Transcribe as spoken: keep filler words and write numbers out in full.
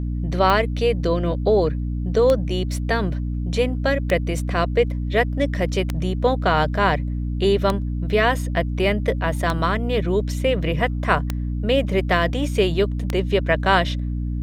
द्वार के दोनों ओर, दो दीपस्तंभ, जिन पर प्रतिस्थापित रत्नखचित दीपों का आकार, एवं व्यास अत्यंत असामान्य रूप से वृहत था, में धृतादि से युक्त दिव्य प्रकाश,